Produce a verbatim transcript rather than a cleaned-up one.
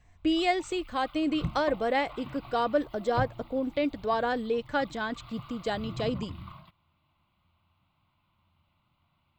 पी.ऐल्ल.सी. खातें दी हर ब'रै इक काबल अजाद अकौटेंट्ट द्वारा लेखा जांच कीती जानी चाहिदी।